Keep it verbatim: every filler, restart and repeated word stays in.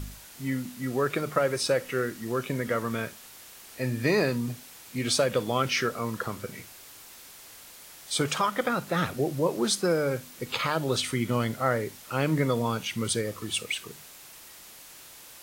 you you work in the private sector, you work in the government, and then you decide to launch your own company. So talk about that. What, what was the, the catalyst for you going, all right, I'm going to launch Mosaic Resource Group?